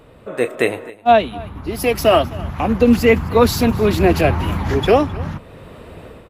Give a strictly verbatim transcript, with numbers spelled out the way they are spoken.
देखते हैं। भाई जी शेख साहब, हम तुमसे एक क्वेश्चन पूछना चाहते हैं। पूछो।